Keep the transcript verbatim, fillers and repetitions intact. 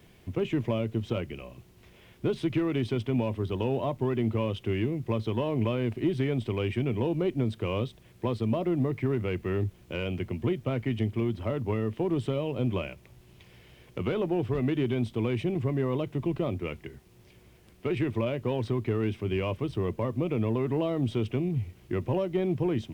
Fisher Flack of Saginaw. This security system offers a low operating cost to you, plus a long life, easy installation, and low maintenance cost, plus a modern mercury vapor, and the complete package includes hardware, photocell, and lamp. Available for immediate installation from your electrical contractor. Fisher Flack also carries for the office or apartment an alert alarm system, your plug-in policeman.